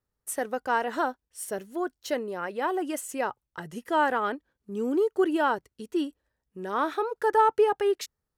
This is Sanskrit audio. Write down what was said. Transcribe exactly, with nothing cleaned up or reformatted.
सर्वकारः सर्वोच्चन्यायालयस्य अधिकारान् न्यूनीकुर्यात् इति नाहं कदापि अपैक्ष्।